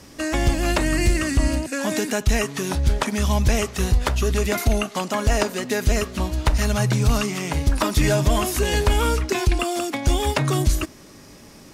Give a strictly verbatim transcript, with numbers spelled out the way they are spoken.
Entre ta tête, tu me rends bête. Je deviens fou quand t'enlèves tes vêtements. Elle m'a dit oh yeah, quand tu avances lentement.